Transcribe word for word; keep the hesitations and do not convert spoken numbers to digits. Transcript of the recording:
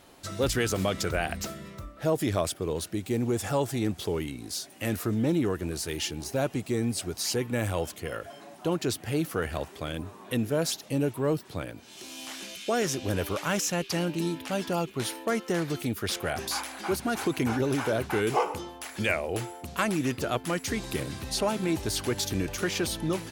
Let's raise a mug to that. Healthy hospitals begin with healthy employees. And for many organizations, that begins with Cigna Healthcare. Don't just pay for a health plan, invest in a growth plan. Why is it whenever I sat down to eat, my dog was right there looking for scraps? Was my cooking really that good? No. I needed to up my treat game, so I made the switch to nutritious milk